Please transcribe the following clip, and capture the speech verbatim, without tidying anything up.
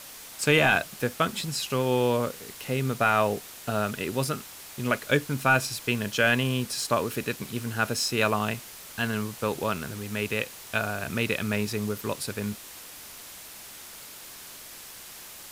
So yeah, the function store came about, um, it wasn't, you know, like OpenFAS has been a journey. To start with, it didn't even have a C L I, and then we built one, and then we made it, uh, made it amazing with lots of in